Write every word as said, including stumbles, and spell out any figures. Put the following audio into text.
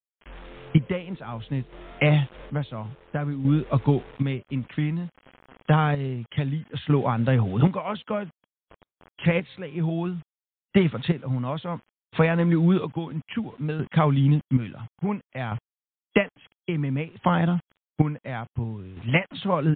I dagens afsnit af Hvad så? Der er vi ude og gå med en kvinde, der øh, kan lide at slå andre i hovedet. Hun kan også godt tage et slag i hovedet. Det fortæller hun også om. For jeg er nemlig ude og gå en tur med Caroline Møller. Hun er dansk M M A-fighter. Hun er på landsholdet